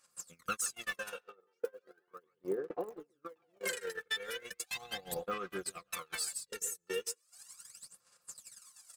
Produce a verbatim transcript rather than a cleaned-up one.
You can see that treasure right here. Oh, it's right here. Very tall villager's outpost. It's this.